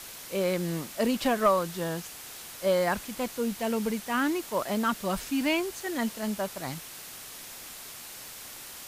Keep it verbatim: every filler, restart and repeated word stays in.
ehm, Richard Rogers, eh, architetto italo-britannico, è nato a Firenze nel millenovecentotrentatré.